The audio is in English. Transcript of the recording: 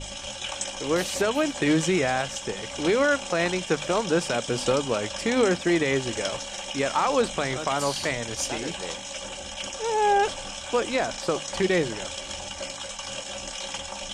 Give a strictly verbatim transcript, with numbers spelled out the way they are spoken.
We're so enthusiastic. We were planning to film this episode like two or three days ago. Yet I was playing That's Final Fantasy. Eh, but yeah, so two days ago.